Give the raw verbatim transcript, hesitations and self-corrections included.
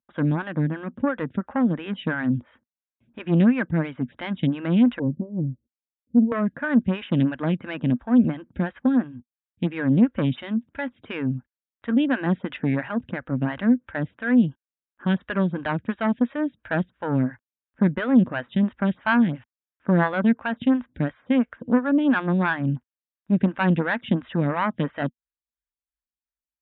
are monitored and reported for quality assurance. If you know your party's extension, you may enter it now. If you are a current patient and would like to make an appointment, press one. If you're a new patient, press two. To leave a message for your healthcare provider, press three. Hospitals and doctor's offices, press four. For billing questions, press five. For all other questions, press six or remain on the line. You can find directions to our office at